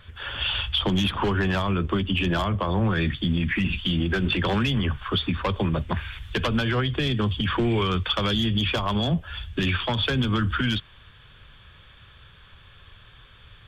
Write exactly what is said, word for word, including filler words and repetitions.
son discours général, politique générale, pardon, et qui, et puis qui donne ses grandes lignes. Il faut, il faut attendre maintenant. Il n'y a pas de majorité, donc il faut euh, travailler différemment. Les Français ne veulent plus de